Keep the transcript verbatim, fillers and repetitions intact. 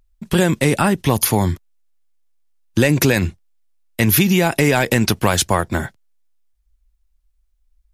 Prem A I-platform. Lenklen, NVIDIA A I Enterprise Partner.